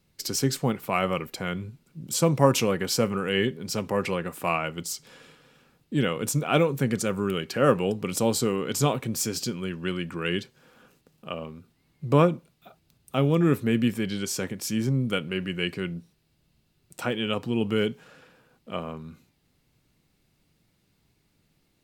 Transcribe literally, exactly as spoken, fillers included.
to six point five out of ten. Some parts are like a seven or eight, and some parts are like a five. It's, you know, it's, I don't think it's ever really terrible, but it's also, it's not consistently really great. Um, but I wonder if maybe if they did a second season, that maybe they could tighten it up a little bit. Um,